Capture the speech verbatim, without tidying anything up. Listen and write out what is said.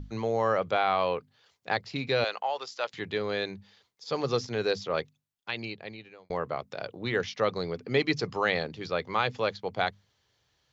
more about Actiga and all the stuff you're doing. Someone's listening to this, they're like, I need I need to know more about that. We are struggling with, maybe it's a brand who's like, my flexible pack